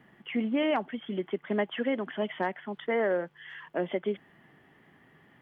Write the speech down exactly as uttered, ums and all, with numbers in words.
particulier. En plus, il était prématuré, donc c'est vrai que ça accentuait euh, euh, cette